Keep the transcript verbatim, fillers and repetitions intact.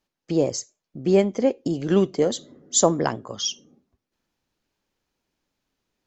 Pies, vientre y glúteos son blancos.